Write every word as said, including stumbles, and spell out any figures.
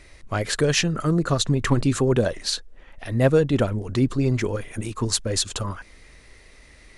My excursion only cost me twenty-four days, and never did I more deeply enjoy an equal space of time.